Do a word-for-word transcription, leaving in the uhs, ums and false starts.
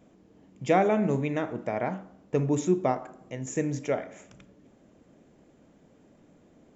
Jalan Novena Utara Tembusu Park and Sims Drive